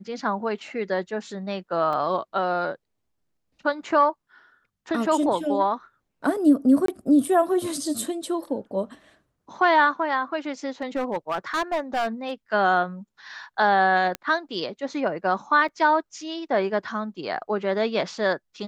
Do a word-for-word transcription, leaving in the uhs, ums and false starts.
经常会去的就是那个呃春秋春秋火锅啊，你你会你居然会去吃春秋火锅？会啊会啊，会去吃春秋火锅。他们的那个呃汤底，就是有一个花椒鸡的一个汤底，我觉得也是挺